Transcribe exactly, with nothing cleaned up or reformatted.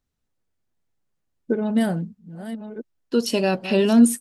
그러면 또 제가 밸런스